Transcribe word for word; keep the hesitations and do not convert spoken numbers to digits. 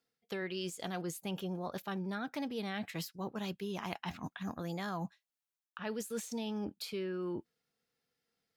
thirties. And I was thinking, well, if I'm not going to be an actress, what would I be? I, I don't, I don't really know. I was listening to